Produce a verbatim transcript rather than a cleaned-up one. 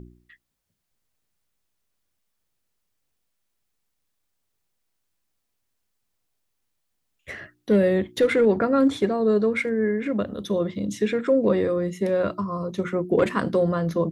对，就是我刚刚提到的都是日本的作品，其实中国也有一些啊、就是国产动漫作